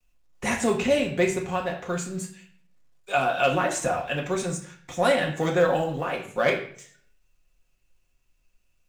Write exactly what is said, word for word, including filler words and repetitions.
that's okay based upon that person's uh, lifestyle and the person's plan for their own life, right?